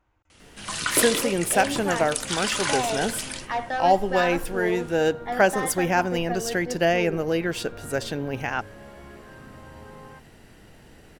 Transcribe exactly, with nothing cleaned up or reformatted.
Since the inception of our commercial business, all the way through the presence we have in the industry today and the leadership position we have.